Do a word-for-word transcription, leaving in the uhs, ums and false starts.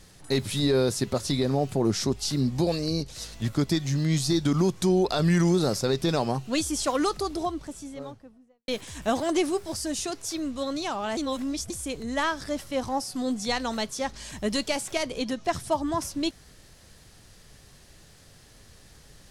Et puis euh, c'est parti également pour le show Team Bourny du côté du musée de l'auto à Mulhouse. Ça va être énorme. Hein. Oui, c'est sur l'autodrome précisément ouais. que vous avez rendez-vous pour ce show Team Bourny. Alors la Team Bourny, c'est la référence mondiale en matière de cascade et de performance mécanique.